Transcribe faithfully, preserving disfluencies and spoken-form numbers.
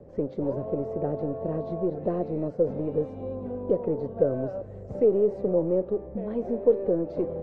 Sentimos a felicidade entrar de verdade em nossas vidas e acreditamos ser esse o momento mais importante